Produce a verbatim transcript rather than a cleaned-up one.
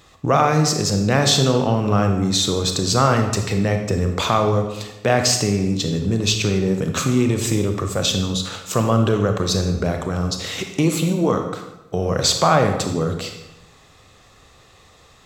Rise is a national online resource designed to connect and empower backstage and administrative and creative theater professionals from underrepresented backgrounds. If you work or aspire to work